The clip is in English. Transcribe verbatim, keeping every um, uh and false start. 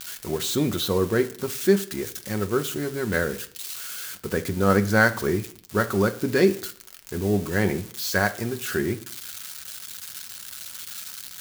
and were soon to celebrate the fiftieth anniversary of their marriage. But they could not exactly recollect the date. And old Granny sat in the tree